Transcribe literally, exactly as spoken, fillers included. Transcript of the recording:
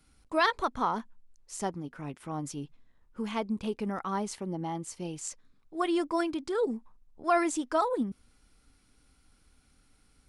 "Grandpapa," suddenly cried Phronsie, who hadn't taken her eyes from the man's face, "what are you going to do? Where is he going?"